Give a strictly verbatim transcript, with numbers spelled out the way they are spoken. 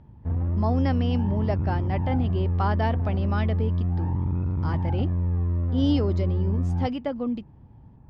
ಮೌನಮೇ ಮೂಲಕ ನಟನೆಗೆ ಪಾದಾರ್ಪಣೆ ಮಾಡಬೇಕಿತ್ತು. ಆದರೆ ಈ ಯೋಜನೆಯು ಸ್ಥಗಿತಗೊಂಡಿತ್ತು.